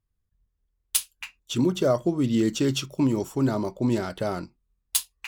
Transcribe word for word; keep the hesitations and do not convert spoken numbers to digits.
Kimu kyakubiri eky'ekikumi ofuna amakumi ataano.